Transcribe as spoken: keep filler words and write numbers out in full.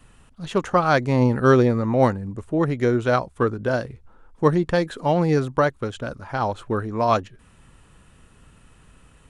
I shall try again early in the morning before he goes out for the day, for he takes only his breakfast at the house where he lodgeth.